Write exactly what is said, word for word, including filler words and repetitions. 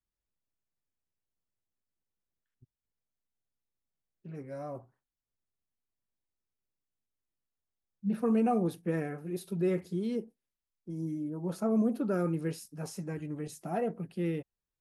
Que legal. Me formei na U S P, é, eu estudei aqui e eu gostava muito da, univers... da cidade universitária, porque